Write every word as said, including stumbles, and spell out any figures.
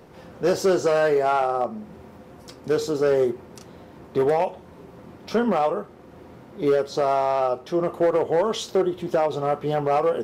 This is a um, this is a DeWalt trim router. It's a two and a quarter horse, thirty-two thousand R P M router.